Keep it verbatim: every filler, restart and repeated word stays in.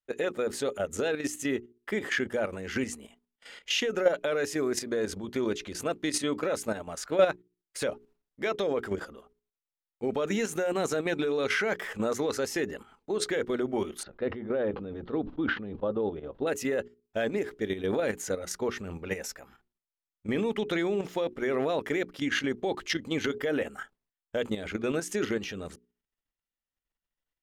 Это все от зависти к их шикарной жизни. Щедро оросила себя из бутылочки с надписью «Красная Москва». Все, готова к выходу. У подъезда она замедлила шаг назло соседям. Пускай полюбуются, как играет на ветру пышный подол ее платья, а мех переливается роскошным блеском. Минуту триумфа прервал крепкий шлепок чуть ниже колена. От неожиданности женщина